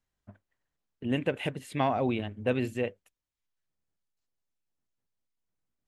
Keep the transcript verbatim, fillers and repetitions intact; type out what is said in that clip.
اللي انت بتحب تسمعه قوي يعني ده بالذات.